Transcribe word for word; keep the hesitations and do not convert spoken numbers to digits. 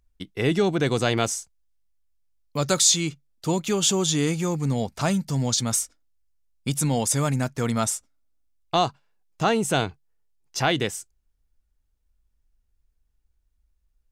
営業部でございます。私、東京商事営業部のタインと申します。いつもお世話になっております。あ、タインさん、チャイです。